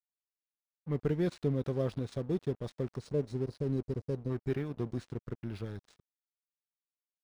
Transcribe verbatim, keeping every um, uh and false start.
Мы приветствуем это важное событие, поскольку срок завершения переходного периода быстро приближается.